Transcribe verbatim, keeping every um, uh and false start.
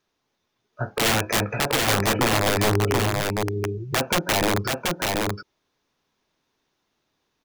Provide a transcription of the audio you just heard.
อัตราการพัฒนาลดลงในมุมนี้นับตั้งแต่ลงทุน